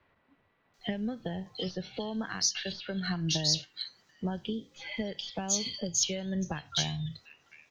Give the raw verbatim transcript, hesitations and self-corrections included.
Her mother is a former actress from Hamburg, Margit Hirschfeld of German background.